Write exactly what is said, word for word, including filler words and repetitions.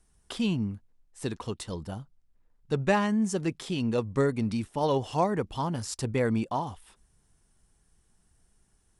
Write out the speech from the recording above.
"King," said Clotilda, "the bands of the King of Burgundy follow hard upon us to bear me off."